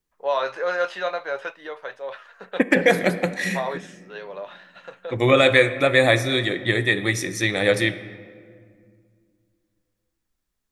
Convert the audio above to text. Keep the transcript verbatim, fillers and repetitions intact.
哇，要要去到那边特地要拍照，妈会死诶，我了。不过那边那边还是有有一点危险性的，要去